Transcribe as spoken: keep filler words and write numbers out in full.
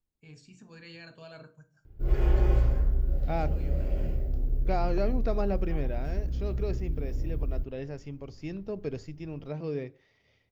Eh, sí se podría llegar a toda la respuesta. Ah, Creo yo, ¿eh? claro, a mí me gusta más la primera, ¿eh? Yo no creo que sea impredecible por naturaleza cien por ciento, pero sí tiene un rasgo de